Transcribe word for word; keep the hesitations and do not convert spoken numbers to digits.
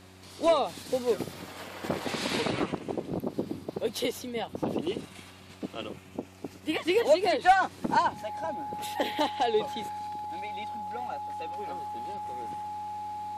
Wow, trop beau. Ok, Simer. C'est fini? Ah non. Dégage, dégage, oh, dégage. Putain. Ah, ça crame. L'autiste. Non mais les trucs blancs là, ça, ça brûle. Ah, c'est bien quand même.